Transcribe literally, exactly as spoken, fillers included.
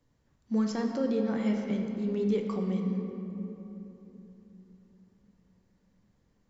Monsanto did not have an immediate comment.